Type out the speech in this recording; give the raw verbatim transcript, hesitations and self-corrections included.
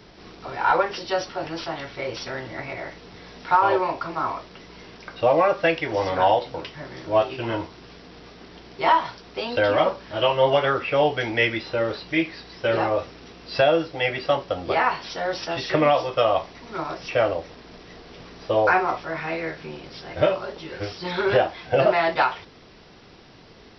Okay, I wouldn't suggest putting this on your face or in your hair. Probably oh. won't come out. So I want to thank you one and all for watching and yeah, thank Sarah. you. I don't know what her show will be. Maybe Sarah Speaks, Sarah yep. Says, maybe something. But yeah, Sarah Says. She's coming out with a channel. So I'm up for higher fees, like huh? yeah. The Mad Doctor.